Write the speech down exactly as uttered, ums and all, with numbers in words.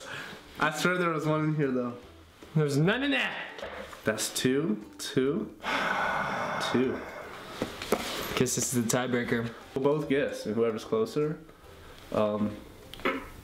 I swear there was one in here though. There's none in there. That's two, two, two. Guess this is the tiebreaker. We'll both guess, and whoever's closer. Um,